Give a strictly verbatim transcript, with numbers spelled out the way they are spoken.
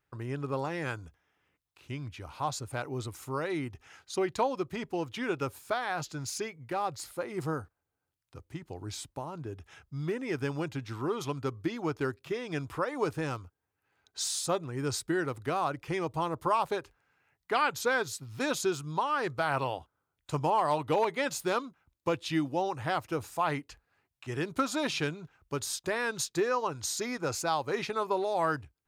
army into the land. King Jehoshaphat was afraid, so he told the people of Judah to fast and seek God's favor. The people responded. Many of them went to Jerusalem to be with their king and pray with him. Suddenly the Spirit of God came upon a prophet. God says, "This is my battle. Tomorrow go against them, but you won't have to fight. Get in position, but stand still and see the salvation of the Lord."